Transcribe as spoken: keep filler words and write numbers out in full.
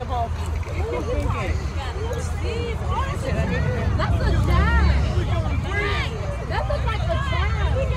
That's a dad. That looks like a child.